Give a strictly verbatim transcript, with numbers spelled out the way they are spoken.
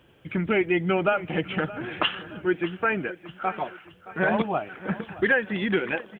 You completely ignored that picture, which explained it. Back off. Go away. We don't see you doing it.